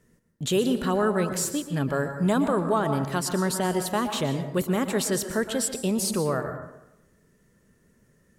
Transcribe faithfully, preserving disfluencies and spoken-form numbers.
J D Power ranks Sleep Number number one in customer satisfaction with mattresses purchased in-store.